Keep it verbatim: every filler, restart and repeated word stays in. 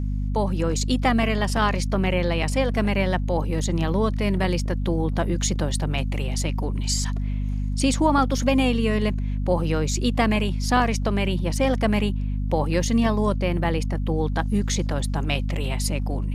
Pohjois-Itämerellä, Saaristomerellä ja Selkämerellä pohjoisen ja luoteen välistä tuulta yksitoista metriä sekunnissa. Siis huomautus veneilijöille: Pohjois-Itämeri, Saaristomeri ja Selkämeri, pohjoisen ja luoteen välistä tuulta yksitoista metriä sekunnissa.